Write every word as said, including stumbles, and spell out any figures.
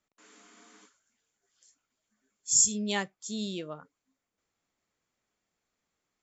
синяк киева